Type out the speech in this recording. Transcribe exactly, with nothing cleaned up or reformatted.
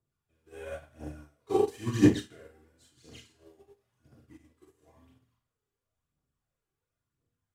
uh, cold fusion experiments which are still uh, being performed.